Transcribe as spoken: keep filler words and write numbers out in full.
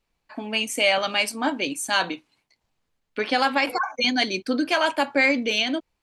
convencer ela mais uma vez, sabe? Porque ela vai estar vendo ali tudo que ela tá perdendo